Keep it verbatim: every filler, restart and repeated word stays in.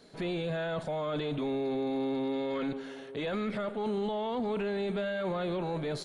فيها خالدون يمحق الله الربا ويربي